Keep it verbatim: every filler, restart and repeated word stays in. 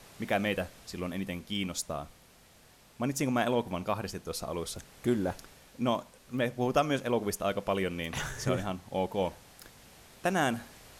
mikä meitä silloin eniten kiinnostaa. Mainitsinko mä elokuvan kahdesti tuossa alussa? Kyllä. No, me puhutaan myös elokuvista aika paljon, niin se on ihan ok. Tänään